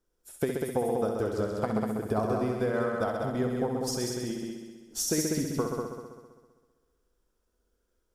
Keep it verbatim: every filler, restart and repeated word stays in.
faithful, that there's a kind of fidelity there. That can be a form of safety. Safety for